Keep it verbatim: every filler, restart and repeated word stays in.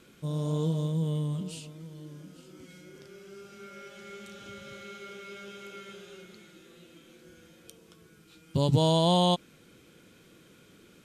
بابا